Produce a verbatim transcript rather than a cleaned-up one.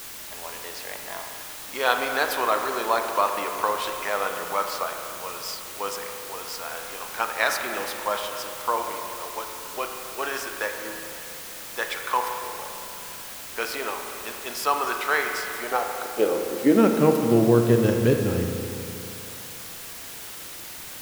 and what it is right now. Yeah, I mean, that's what I really liked about the approach that you had on your website was was it was uh, you know, kind of asking those questions and probing. You know, what what what is it that you that you're comfortable with? Because you know, in, in some of the trades, if you're not you know if you're not comfortable working at midnight,